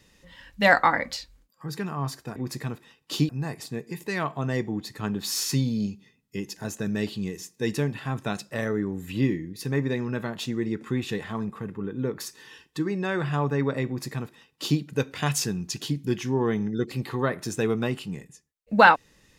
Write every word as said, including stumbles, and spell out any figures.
their art. I was going to ask that, to kind of keep next, you know, if they are unable to kind of see it as they're making it, they don't have that aerial view, so maybe they will never actually really appreciate how incredible it looks. Do we know how they were able to kind of keep the pattern, to keep the drawing looking correct as they were making it? Well,